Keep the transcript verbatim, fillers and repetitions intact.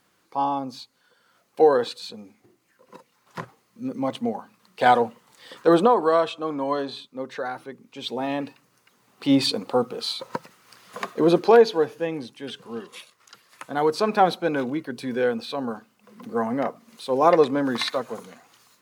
ponds, forests, and much more. Cattle. There was no rush, no noise, no traffic, just land, peace, and purpose. It was a place where things just grew. And I would sometimes spend a week or two there in the summer growing up. So a lot of those memories stuck with me.